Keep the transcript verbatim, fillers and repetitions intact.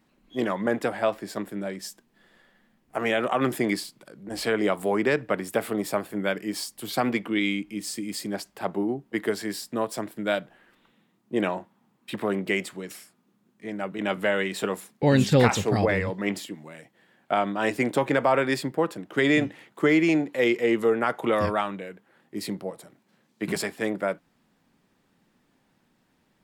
you know, mental health is something that is, I mean, I don't think it's necessarily avoided, but it's definitely something that is, to some degree, is, is seen as taboo because it's not something that, you know, people engage with in a, in a very sort of or until it's a problem. way or mainstream way. Um, I think talking about it is important. Creating mm. creating a, a vernacular yeah. around it is important because mm. I think that